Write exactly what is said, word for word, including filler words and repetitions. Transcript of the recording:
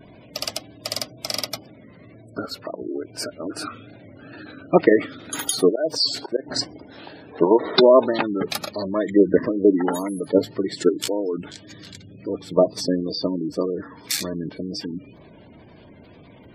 That's probably what it sounds. Okay, so that's fixed. The raw band that I might do a different video on, but that's pretty straightforward. It looks about the same as some of these other Remingtons. And